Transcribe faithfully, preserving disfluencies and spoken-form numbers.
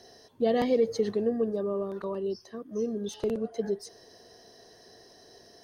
Yari aherekejwe n'Umunyamabanga wa Leta muri Minisiteri y'Ubutegetsi.